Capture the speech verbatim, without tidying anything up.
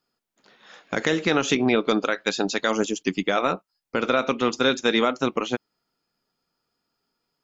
Aquell que no signi el contracte sense causa justificada, perdrà tots els drets derivats del procés.